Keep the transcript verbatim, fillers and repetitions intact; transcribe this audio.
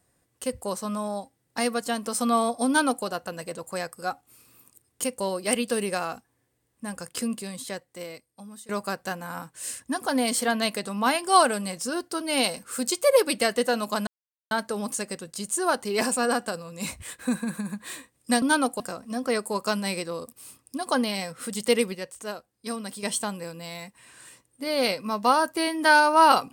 結構その相葉ちゃんとその女の子だったんだけど、子役が結構やりとりがなんかキュンキュンしちゃって面白かったな。なんかね知らないけど前ガールねずっとねフジテレビでやってたのかなって思ってたけど、実はテレ朝だったのね女の子かなんかよくわかんないけど、なんかねフジテレビでやってたような気がしたんだよね。で、まあ、バーテンダーは